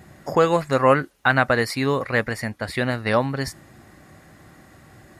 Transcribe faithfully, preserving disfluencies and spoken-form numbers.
Juegos de rol han aparecido representaciones de hombres